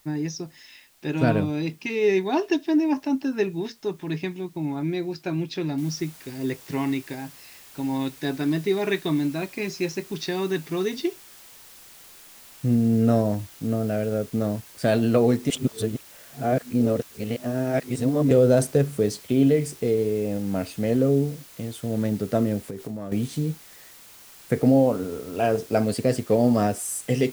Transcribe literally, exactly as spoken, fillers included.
y eso. Claro. Pero es que igual depende bastante del gusto. Por ejemplo, como a mí me gusta mucho la música electrónica, como te- también te iba a recomendar que si has escuchado de Prodigy. No, no, la verdad no. O sea, lo último que soy ah, y no, ah, que ese momento daste fue Skrillex, eh, Marshmello, en su momento también fue como Avicii. Fue como la, la música así como más